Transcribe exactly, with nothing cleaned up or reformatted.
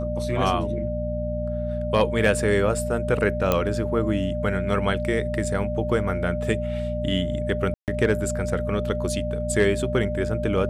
posible wow. solución. Wow, mira, se ve bastante retador ese juego y bueno, normal que, que sea un poco demandante y de pronto que quieras descansar con otra cosita. Se ve súper interesante, lo voy a